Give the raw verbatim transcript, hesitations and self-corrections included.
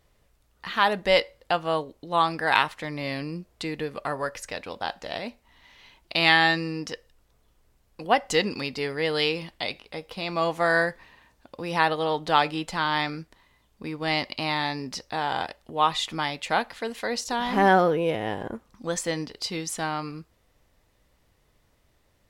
had a bit of a longer afternoon due to our work schedule that day. And what didn't we do, really? I, I came over, we had a little doggy time. We went and uh, washed my truck for the first time. Hell yeah. Listened to some